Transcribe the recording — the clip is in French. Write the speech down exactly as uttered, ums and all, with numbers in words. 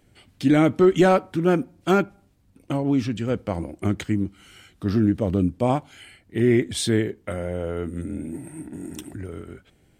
qu'il a un peu... Il y a tout de même un... Ah oui, je dirais, pardon, un crime que je ne lui pardonne pas, et c'est euh, le,